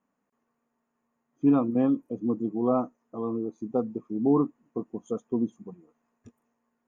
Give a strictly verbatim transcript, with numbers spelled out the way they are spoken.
Finalment es matriculà a la Universitat de Friburg per cursar estudis superiors.